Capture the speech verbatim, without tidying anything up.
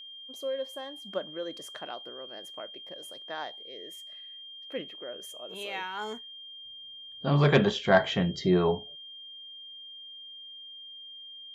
sort of sense, but really just cut out the romance part because like that is pretty gross, honestly. Yeah. Sounds like a distraction too.